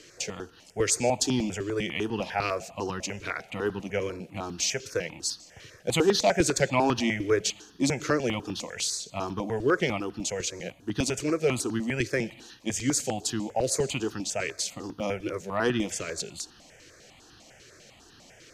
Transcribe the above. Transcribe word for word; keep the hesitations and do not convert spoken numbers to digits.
where small teams are really able to have a large impact, are able to go and um, ship things. And so Haystack is a technology which isn't currently open source, um, but we're working on open sourcing it because it's one of those that we really think is useful to all sorts of different sites from uh, a variety of sizes.